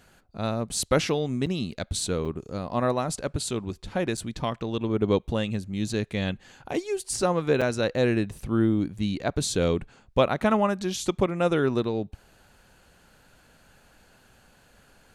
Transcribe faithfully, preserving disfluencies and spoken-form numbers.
uh, special mini episode. Uh, on our last episode with Titus, we talked a little bit about playing his music, and I used some of it as I edited through the episode, but I kind of wanted just to put another little